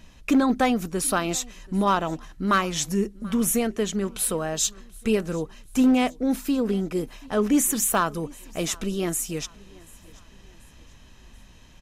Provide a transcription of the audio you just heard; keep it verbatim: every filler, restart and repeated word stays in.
que não tem vedações, moram mais de duzentas mil pessoas. Pedro tinha um feeling alicerçado em experiências